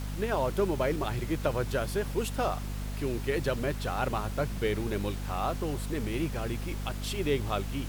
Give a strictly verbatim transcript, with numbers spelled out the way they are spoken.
अपने ऑटोमोबाइल माहिर की तवज्जो से खुश था, क्योंकि जब मैं चार माह तक बैरून मुल्क था तो उसने मेरी गाड़ी की अच्छी देखभाल की।